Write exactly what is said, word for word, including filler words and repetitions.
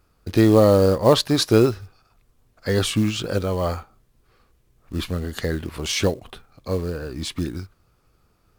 Det var også det sted, at jeg synes, at der var, hvis man kan kalde det for sjovt, at være i spillet.